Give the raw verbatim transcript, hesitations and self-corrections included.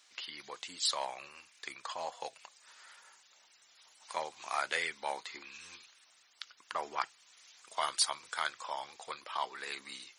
คีย์บทที่สองถึงข้อหกก็มาได้บอกถึงประวัติความสำคัญของคนเผ่าเลวี